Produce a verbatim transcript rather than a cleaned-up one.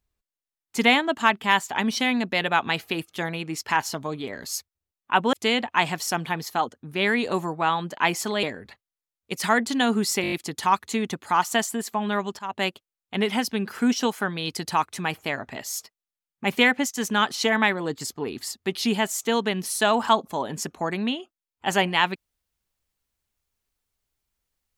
Today on the podcast, I'm sharing a bit about my faith journey these past several years. Uplifted, I have sometimes felt very overwhelmed, isolated. It's hard to know who's safe to talk to to process this vulnerable topic, and it has been crucial for me to talk to my therapist. My therapist does not share my religious beliefs, but she has still been so helpful in supporting me as I navigate